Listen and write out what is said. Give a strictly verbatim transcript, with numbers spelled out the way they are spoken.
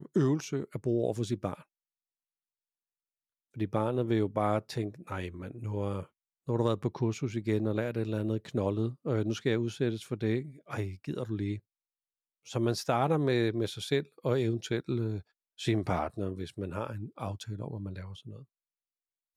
øvelse at bruge over for sit barn. Fordi barnet vil jo bare tænke, nej mand, nu har, nu har du været på kursus igen og lært et eller andet knoldet, og nu skal jeg udsættes for det. Ej, gider du lige? Så man starter med, med sig selv og eventuelt øh, sin partner, hvis man har en aftale om, at man laver sådan noget.